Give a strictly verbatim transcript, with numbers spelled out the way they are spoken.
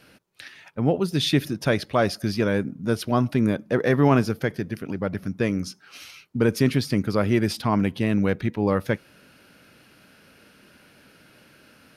And what was the shift that takes place? Because, you know, that's one thing that everyone is affected differently by different things. But it's interesting because I hear this time and again where people are affected